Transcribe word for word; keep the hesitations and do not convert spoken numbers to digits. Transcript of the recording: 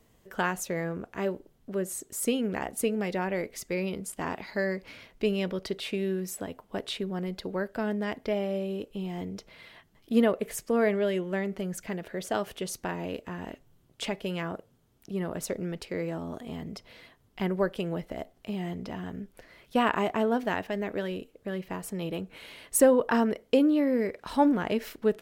classroom, I was seeing that, seeing my daughter experience that, her being able to choose like what she wanted to work on that day and, you know, explore and really learn things kind of herself just by uh, checking out, you know, a certain material and and working with it. And um, yeah, I, I love that. I find that really, really fascinating. So um, in your home life with